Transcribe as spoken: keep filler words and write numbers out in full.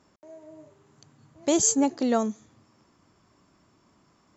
песня клен